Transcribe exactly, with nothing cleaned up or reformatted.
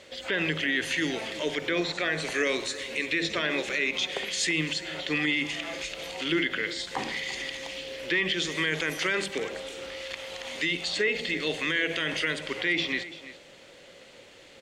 Spend nuclear fuel over those kinds of roads in this time of age seems to me ludicrous. Dangers of maritime transport. The safety of maritime transportation is